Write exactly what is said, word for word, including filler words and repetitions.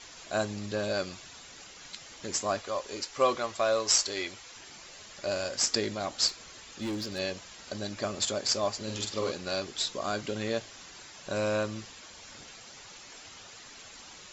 and um, it's like oh, it's program files, Steam, uh, Steam apps, username, and then Counter-Strike source, and then just throw it in there, which is what I've done here. Um,